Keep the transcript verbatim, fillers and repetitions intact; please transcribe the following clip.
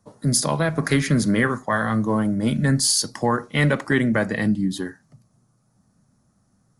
Installed applications may require ongoing maintenance, support, and upgrading by the end user.